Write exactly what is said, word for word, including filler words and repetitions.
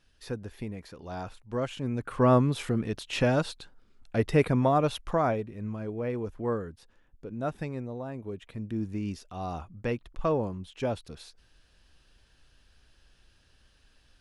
said the phoenix at last, brushing the crumbs from its chest. I take a modest pride in my way with words, but nothing in the language can do these, ah, baked poems justice.